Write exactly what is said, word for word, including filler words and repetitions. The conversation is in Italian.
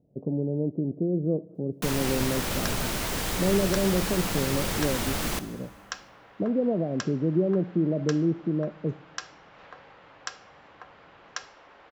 è comunemente inteso, forse non l'ho mai stato, ma è una grande canzone, lo è di sicuro. Ma andiamo avanti, godiamoci la bellissima